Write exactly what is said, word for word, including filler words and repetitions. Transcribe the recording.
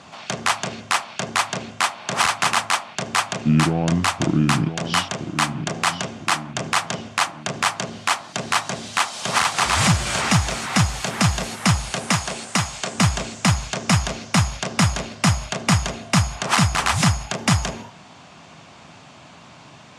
Iran Remix.